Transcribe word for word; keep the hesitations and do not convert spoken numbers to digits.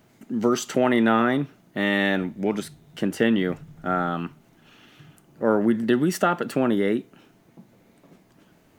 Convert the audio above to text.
verse twenty-nine, and we'll just continue. Um, or we did we stop at twenty-eight?